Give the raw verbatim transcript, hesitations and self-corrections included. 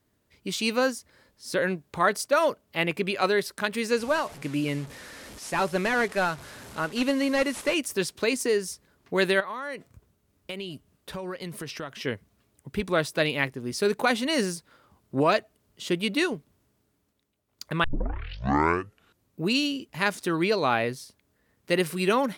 yeshivas. Certain parts don't. And it could be other countries as well. It could be in South America. Um, even in the United States, there's places where there aren't any Torah infrastructure, where people are studying actively. So the question is, what should you do? And my, we have to realize that if we don't